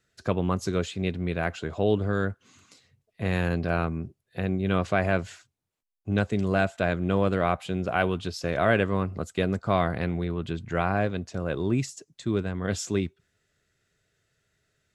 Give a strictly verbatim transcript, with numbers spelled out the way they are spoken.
a couple months ago, she needed me to actually hold her. And, um, and, you know, if I have nothing left, I have no other options, I will just say, all right, everyone, let's get in the car, and we will just drive until at least two of them are asleep.